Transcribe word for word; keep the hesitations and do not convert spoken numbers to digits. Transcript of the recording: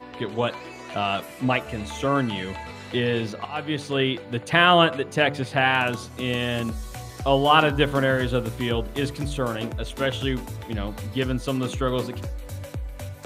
what uh, might concern you is obviously the talent that Texas has in a lot of different areas of the field is concerning, especially, you know, given some of the struggles that